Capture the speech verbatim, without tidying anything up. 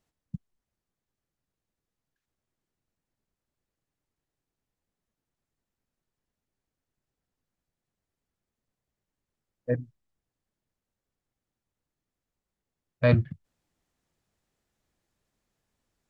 حلو. حلو.